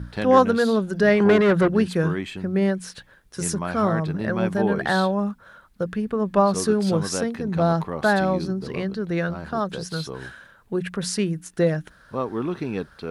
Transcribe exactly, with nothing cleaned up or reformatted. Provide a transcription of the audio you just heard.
Toward the middle of the day, many of the weaker commenced to succumb, and, and within voice. an hour, the people of Barsoom so were sinking by thousands you, into the unconsciousness so. which precedes death. Well, we're looking at... Uh,